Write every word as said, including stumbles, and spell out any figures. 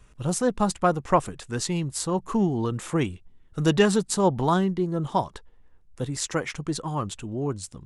But as they passed by the prophet, they seemed so cool and free, and the desert so blinding and hot, that he stretched up his arms towards them,